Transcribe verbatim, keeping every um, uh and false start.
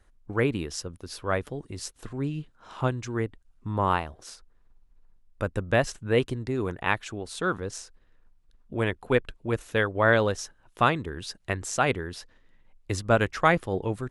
radius of this rifle is three hundred miles. But the best they can do in actual service, when equipped with their wireless finders and sighters, is but a trifle over